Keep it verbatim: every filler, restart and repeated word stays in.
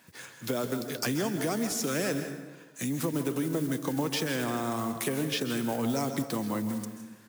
והיום גם ישראל, אם כבר מדברים על מקומות שהקרן שלהם עולה פתאום,